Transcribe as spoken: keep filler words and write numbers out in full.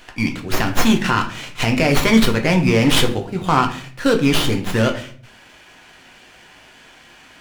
与图像记卡，涵盖三十九个单元生活绘画，特别选择